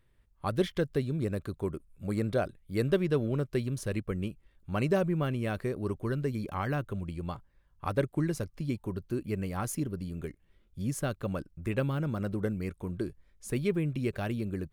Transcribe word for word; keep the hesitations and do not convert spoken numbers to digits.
அதிர்ஷ்டத்தையும் எனக்குக் கொடு முயன்றால் எந்தவித ஊனத்தையும் சரிபண்ணி மனிதாபிமானியாக ஒரு குழந்தையை ஆளாக்க முடியுமா அதற்குள்ள சக்தியைக் கொடுத்து என்னை ஆசீர்வதியுங்கள் ஈசா கமல் திடமான மனதுடன் மேற்கொண்டு செய்ய வேண்டிய காரியங்களுக்கு.